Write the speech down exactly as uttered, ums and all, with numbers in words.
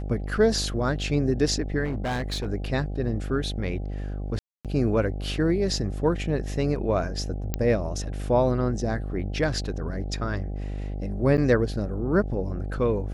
But Chris, watching the disappearing backs of the captain and first mate, was thinking what a curious and fortunate thing it was that the bales had fallen on Zachary just at the right time, and when there was not a ripple on the cove.